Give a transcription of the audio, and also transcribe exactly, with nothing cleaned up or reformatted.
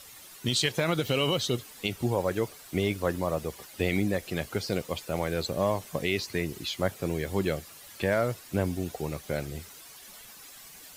Nincs értelme, de felolvasod? Én puha vagyok, még vagy maradok. De én mindenkinek köszönök, aztán majd ez a alfa észlény is megtanulja, hogyan kell nem bunkónak lenni.